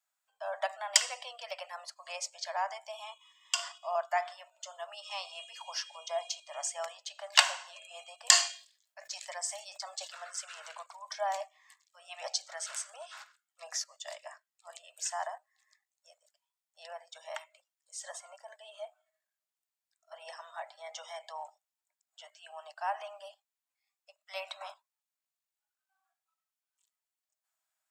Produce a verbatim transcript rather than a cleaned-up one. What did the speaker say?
ढकना नहीं रखेंगे, लेकिन हम इसको गैस पे चढ़ा देते हैं और ताकि ये जो नमी है ये भी खुश्क हो जाए अच्छी तरह से। और ये चिकन जो है ये देखें अच्छी तरह से ये चमचे की मदद से भी ये देखो टूट रहा है, तो ये भी अच्छी तरह से इसमें मिक्स हो जाएगा। और ये भी सारा ये देखें ये वाली जो है हड्डी इस तरह से निकल गई है। और ये हम हड्डियाँ जो है दो जो थी वो निकाल लेंगे एक प्लेट में।